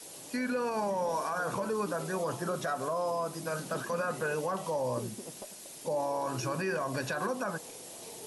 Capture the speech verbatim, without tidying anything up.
Estilo, a ver, Hollywood antiguo, estilo Charlotte y todas estas cosas, pero igual con, con sonido, aunque Charlotte también.